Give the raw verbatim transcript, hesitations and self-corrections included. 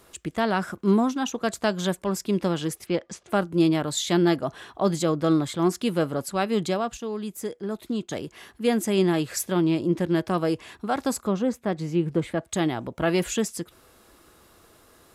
W szpitalach można szukać także w Polskim Towarzystwie Stwardnienia Rozsianego. Oddział dolnośląski we Wrocławiu działa przy ulicy Lotniczej. Więcej na ich stronie internetowej. Warto skorzystać z ich doświadczenia, bo prawie wszyscy,